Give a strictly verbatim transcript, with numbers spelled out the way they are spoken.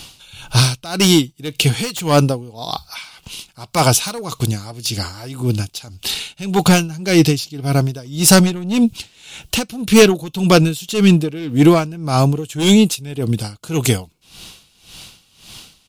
아, 딸이 이렇게 회 좋아한다고. 아, 아빠가 사러 갔군요. 아버지가. 아이고, 나 참. 행복한 한가위 되시길 바랍니다. 이삼일오님, 태풍 피해로 고통받는 수재민들을 위로하는 마음으로 조용히 지내렵니다. 그러게요.